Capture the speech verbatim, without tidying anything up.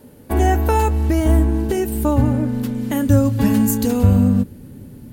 Never been before and opens door.